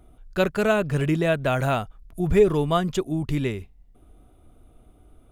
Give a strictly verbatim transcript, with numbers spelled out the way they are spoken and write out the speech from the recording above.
कर्करा घर्डिल्या दाढा उभे रोमांच ऊठिले।